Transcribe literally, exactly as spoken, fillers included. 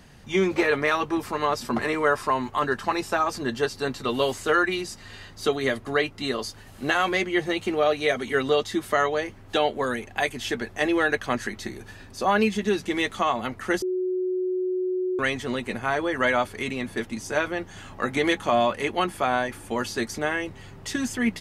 You can get a Malibu from us from anywhere from under twenty thousand to just into the low thirties. So we have great deals. Now maybe you're thinking, well, yeah, but you're a little too far away. Don't worry. I can ship it anywhere in the country to you. So all I need you to do is give me a call. I'm Chris, Range and Lincoln Highway, right off eighty and fifty-seven. Or give me a call, eight one five, four six nine, two three two.